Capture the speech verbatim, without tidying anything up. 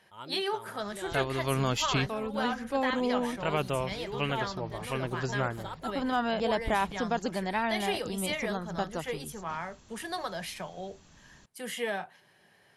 也有可能说这看情况，如果要是说大家比较熟，prawa do wolnego słowa, wolnego wyznania. Na pewno mamy wiele praw, co bardzo generalne i jest to dla nas bardzo oczywiste.